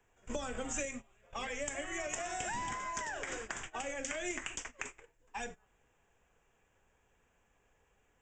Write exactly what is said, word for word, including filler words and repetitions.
Come on, come sing. All right, yeah, here we go. Yeah! All right, guys, ready? I